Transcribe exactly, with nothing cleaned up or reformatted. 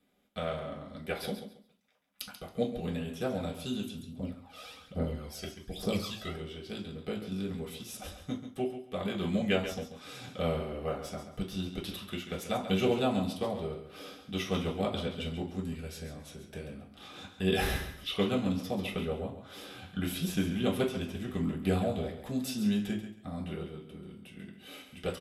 euh, garçon. Par contre, pour une héritière, on a fille et fille. Voilà. Euh, c'est pour ça aussi que j'essaye de ne pas utiliser le mot fils pour parler de mon garçon. Euh, voilà, c'est un petit, petit truc que je place là. Mais je reviens à mon histoire de, de choix du roi. J'aime beaucoup digresser, hein, c'est terrible. Et je reviens à mon histoire de choix du roi. Le fils, lui, en fait, il était vu comme le garant de la continuité hein, de, de, du, du patrimoine.